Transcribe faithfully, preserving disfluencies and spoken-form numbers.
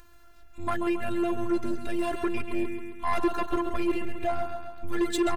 மண்ணை நல்ல உழுது தயார் பண்ணிட்டு அதுக்கப்புறம் பயிரிட்டா விளைச்சல்